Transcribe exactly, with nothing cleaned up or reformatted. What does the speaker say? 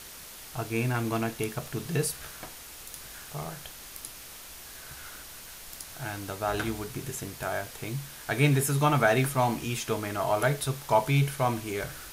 Again I'm gonna take up to this part, and the value would be this entire thing. Again, this is gonna vary from each domain. All right, so copy it from here.